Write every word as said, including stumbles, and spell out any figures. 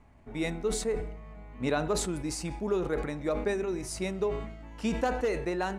Viéndose, mirando a sus discípulos, reprendió a Pedro diciendo: quítate delante